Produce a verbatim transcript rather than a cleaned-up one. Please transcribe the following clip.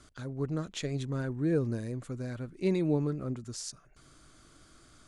I would not change my real name for that of any woman under the sun.